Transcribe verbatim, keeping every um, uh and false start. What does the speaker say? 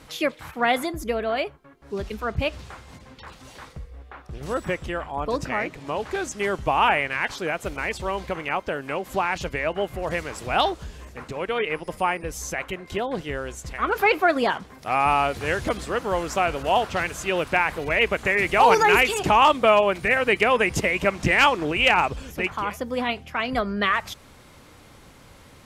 your presence, Dodoy. Looking for a pick. Looking for a pick here on the tank. Mocha's nearby, and actually that's a nice roam coming out there. No flash available for him as well. And Dodoy able to find his second kill here as tank. I'm afraid for Liam. Uh, there comes River over the side of the wall trying to seal it back away, but there you go, oh, a nice, nice combo, and there they go. They take him down, Liam. So they possibly trying to match